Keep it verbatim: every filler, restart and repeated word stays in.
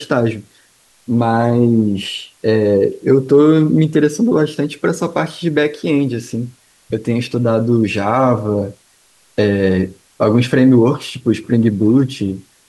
estágio. Mas é, eu tô me interessando bastante por essa parte de back-end, assim. Eu tenho estudado Java, é, alguns frameworks, tipo Spring Boot.